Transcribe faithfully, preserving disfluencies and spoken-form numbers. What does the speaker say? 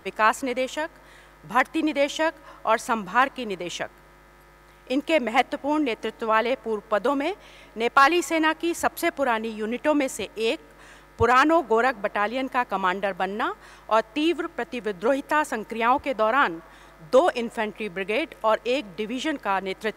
विकास निदेशक, भर्ती निदेशक और संभार की निदेशक। इनके महत्वपूर्ण नेतृत्व वाले पूर्व पदों में नेपाली सेना की सबसे पुरानी यूनिटों में से एक पुरानो गोरख बटालियन का कमांडर बनना और तीव्र प्रतिविद्रोहिता संक्रियाओं के दौरान दो इन्फेंट्री ब्रिगेड और एक डिवीजन का नेतृत्व